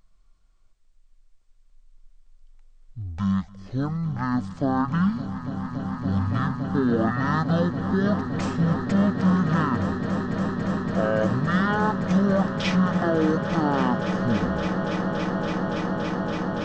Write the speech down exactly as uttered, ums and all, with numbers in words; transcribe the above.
দেখুন রেফারি, উনি বলের ওপর থুতু দিলেন। আমি আর ধরছি না ওটা এখন।